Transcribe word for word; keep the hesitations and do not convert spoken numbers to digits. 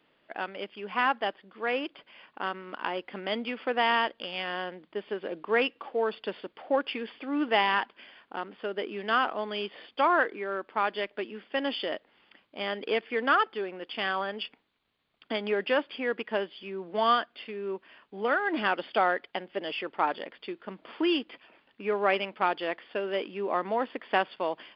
Um, if you have, that's great. Um, I commend you for that, and this is a great course to support you through that um, so that you not only start your project, but you finish it. And if you're not doing the challenge and you're just here because you want to learn how to start and finish your projects, to complete your writing projects so that you are more successful,